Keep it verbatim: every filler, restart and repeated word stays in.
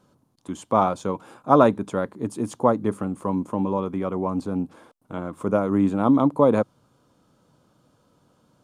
to Spa. So I like the track. It's it's quite different from from a lot of the other ones, and uh, for that reason, I'm I'm quite happy.